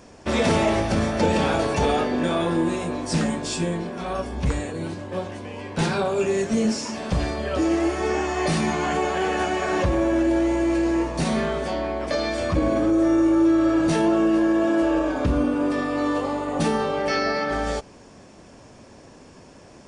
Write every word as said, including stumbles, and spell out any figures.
Yeah, but I've got no intention of getting out of this.